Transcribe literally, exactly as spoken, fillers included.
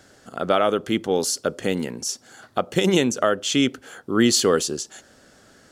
about other people's opinions. Opinions are cheap resources.